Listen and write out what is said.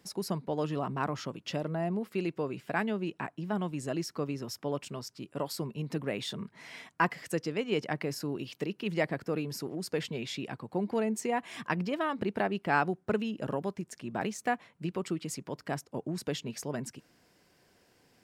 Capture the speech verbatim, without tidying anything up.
Skúsom položila Marošovi Černému, Filipovi Fraňovi a Ivanovi Zeliskovi zo spoločnosti Rossum Integration. Ak chcete vedieť, aké sú ich triky, vďaka ktorým sú úspešnejší ako konkurencia a kde vám pripraví kávu prvý robotický barista, vypočujte si podcast o úspešných slovenských